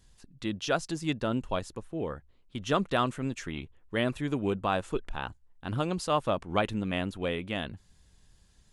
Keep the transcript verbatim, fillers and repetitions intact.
did just as he had done twice before. He jumped down from the tree, ran through the wood by a footpath, and hung himself up right in the man's way again.